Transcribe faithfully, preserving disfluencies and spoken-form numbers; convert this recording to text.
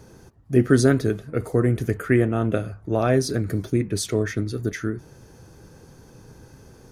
They presented, according to the Kriyananda, lies and complete distortions of the truth.